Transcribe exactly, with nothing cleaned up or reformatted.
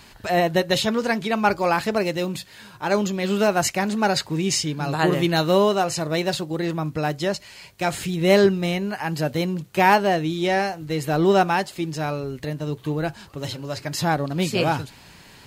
Eh, de deixem-lo tranquil en Marco Laje perquè té uns, ara uns mesos de descans merescudíssim, el vale. coordinador del Servei de Socorrisme en Platges, que fidelment ens atén cada dia des de l'u de maig fins al trenta d'octubre, però deixem-lo descansar una mica, sí. va.